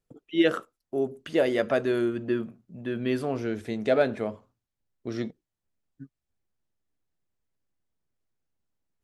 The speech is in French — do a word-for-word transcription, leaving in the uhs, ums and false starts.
Au pire, au pire, il n'y a pas de, de, de maison, je fais une cabane, tu vois. Où je-